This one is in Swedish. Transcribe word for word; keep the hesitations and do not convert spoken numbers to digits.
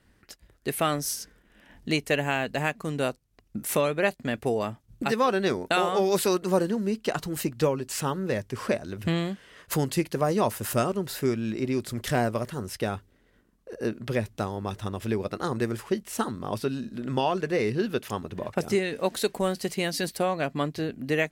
det fanns lite det här, det här kunde ha förberett mig på. Att, det var det nog. Ja. Och, och, och så var det nog mycket att hon fick dåligt samvete själv. Mm. För hon tyckte, vad är jag för fördomsfull idiot som kräver att han ska eh, berätta om att han har förlorat en arm. Det är väl skitsamma. Och så malde det i huvudet fram och tillbaka. Fast det är också konstigt hänsynstagande att man inte direkt